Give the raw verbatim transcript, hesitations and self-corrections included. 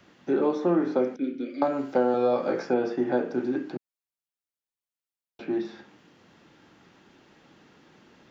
It also reflected the unparalleled access he had to the to countries.